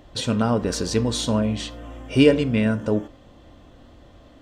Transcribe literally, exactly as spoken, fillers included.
racional dessas emoções realimenta o